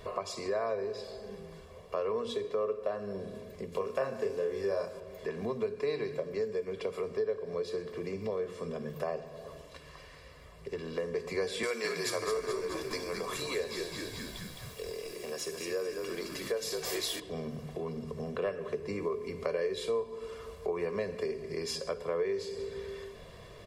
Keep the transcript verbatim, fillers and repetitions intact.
capacidades para un sector tan importante en la vida del mundo entero y también de nuestra frontera como es el turismo es fundamental. La investigación y el desarrollo de las tecnologías eh, en las actividades turísticas es un, un, un gran objetivo y para eso obviamente es a través